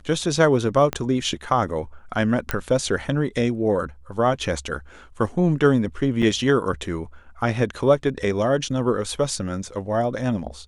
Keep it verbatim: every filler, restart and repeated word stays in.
Just as I was about to leave Chicago, I met Professor Henry A. Ward, of Rochester, for whom during the previous year or two I had collected a large number of specimens of wild animals.